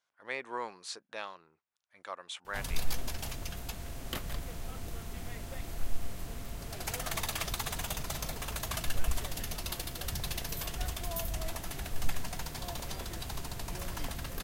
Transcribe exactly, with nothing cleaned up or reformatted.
I made Rome sit down and got him some brandy.